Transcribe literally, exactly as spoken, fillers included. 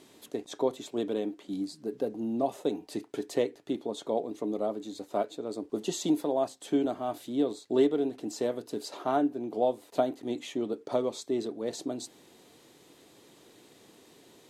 Scottish Labour M Ps that did nothing to protect the people of Scotland from the ravages of Thatcherism. We've just seen for the last two and a half years Labour and the Conservatives hand in glove trying to make sure that power stays at Westminster.